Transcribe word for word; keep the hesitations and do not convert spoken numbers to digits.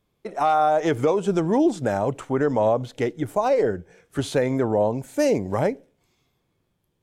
Uh, if those are the rules now, Twitter mobs get you fired for saying the wrong thing, right?